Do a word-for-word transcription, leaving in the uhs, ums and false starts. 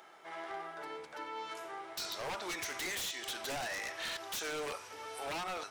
I want to introduce you today to one of